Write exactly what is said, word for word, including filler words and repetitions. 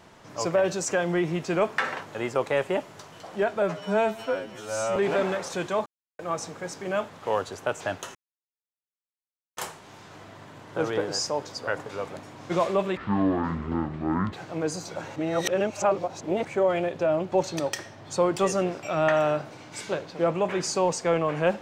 So okay. They're just getting reheated up. Are these okay for you? Yep, they're perfect. Just leave them next to a duck. Nice and crispy now. Gorgeous, that's them. There's a bit of salt as well. Perfect, lovely. We've got lovely and there's a meal in it, puring it down, buttermilk, so it doesn't uh, split. We have lovely sauce going on here.